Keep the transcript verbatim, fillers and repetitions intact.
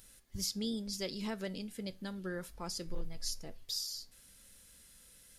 This means that you have an infinite number of possible next steps.